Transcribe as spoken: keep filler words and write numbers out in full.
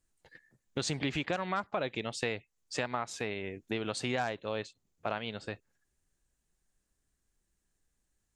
Lo simplificaron más para que, no sé, sea más eh, de velocidad y todo eso. Para mí, no sé.